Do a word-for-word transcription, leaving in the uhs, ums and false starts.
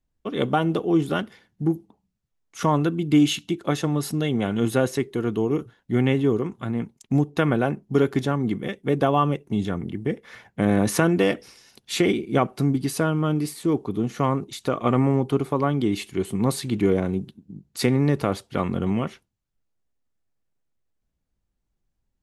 Ya ben de o yüzden bu şu anda bir değişiklik aşamasındayım, yani özel sektöre doğru yöneliyorum. Hani muhtemelen bırakacağım gibi ve devam etmeyeceğim gibi. Ee, sen de şey yaptın, bilgisayar mühendisliği okudun. Şu an işte arama motoru falan geliştiriyorsun. Nasıl gidiyor yani? Senin ne tarz planların var?